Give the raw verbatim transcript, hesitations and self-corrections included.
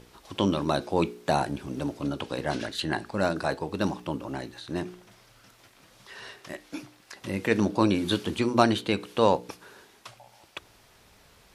ほとんどの場合こういった日本でもこんなとこ選んだりしない。これは外国でもほとんどないですね。ええけれどもこういうふうにずっと順番にしていくと